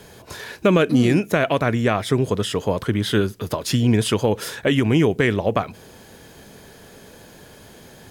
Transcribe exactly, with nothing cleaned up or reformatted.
那么您在澳大利亚生活的时候啊，特别是早期移民的时候，哎，有没有被老板